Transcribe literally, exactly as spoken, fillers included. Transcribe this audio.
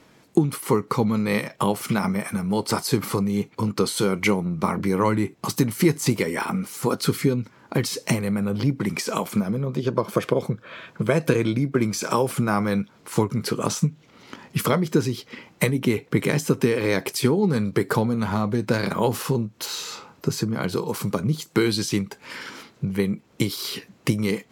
unvollkommene Aufnahme einer Mozart-Symphonie unter Sir John Barbirolli aus den vierziger Jahren vorzuführen, als eine meiner Lieblingsaufnahmen. Und ich habe auch versprochen, weitere Lieblingsaufnahmen folgen zu lassen. Ich freue mich, dass ich einige begeisterte Reaktionen bekommen habe darauf und dass Sie mir also offenbar nicht böse sind, wenn ich Dinge